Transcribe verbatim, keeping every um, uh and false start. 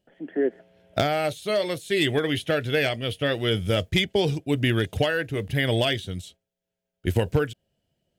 Listen to it. Uh, so let's see. Where do we start today? I'm going to start with uh, people who would be required to obtain a license before purchasing